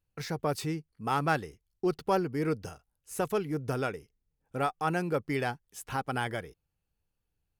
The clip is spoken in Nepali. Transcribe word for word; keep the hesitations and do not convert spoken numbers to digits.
वर्षपछि मामाले उत्पलविरुद्ध सफल युद्ध लडे र अनङ्गपिडा स्थापना गरे।